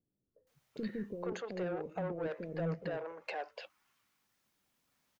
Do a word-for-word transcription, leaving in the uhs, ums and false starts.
Consulteu el web del Termcat.